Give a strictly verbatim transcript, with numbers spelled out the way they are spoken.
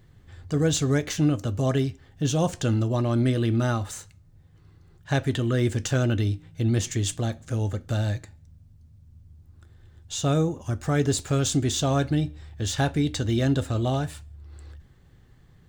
The resurrection of the body is often the one I merely mouth, happy to leave eternity in mystery's black velvet bag. So I pray this person beside me is happy to the end of her life,